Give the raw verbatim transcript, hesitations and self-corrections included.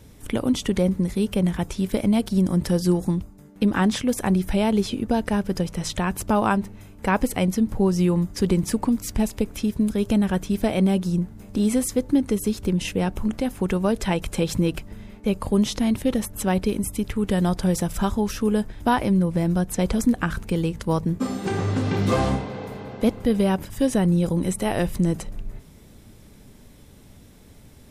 und Studenten regenerative Energien untersuchen. Im Anschluss an die feierliche Übergabe durch das Staatsbauamt gab es ein Symposium zu den Zukunftsperspektiven regenerativer Energien. Dieses widmete sich dem Schwerpunkt der Photovoltaiktechnik. Der Grundstein für das zweite Institut der Nordhäuser Fachhochschule war im November zweitausendacht gelegt worden. Wettbewerb für Sanierung ist eröffnet.